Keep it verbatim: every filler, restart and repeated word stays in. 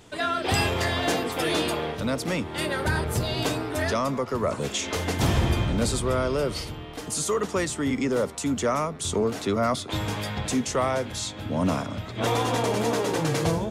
And that's me, John Booker Rutledge. And this is where I live. It's the sort of place where you either have two jobs or two houses, two tribes, one island.